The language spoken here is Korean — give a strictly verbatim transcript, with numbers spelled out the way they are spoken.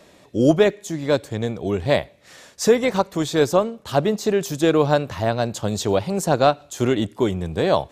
오백 주기가 되는 올해 세계 각 도시에선 다빈치를 주제로 한 다양한 전시와 행사가 줄을 잇고 있는데요.